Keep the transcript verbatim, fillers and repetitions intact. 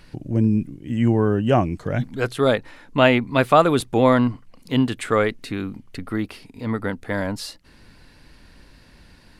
when you were young, correct? That's right. My my father was born in Detroit to, to Greek immigrant parents.